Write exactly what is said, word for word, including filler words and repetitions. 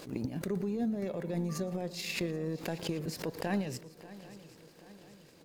w Lublinie. Próbujemy organizować takie spotkania z